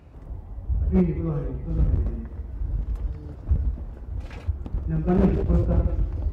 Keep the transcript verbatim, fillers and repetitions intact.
Tapi itu hari itu hari yang kami ikutkan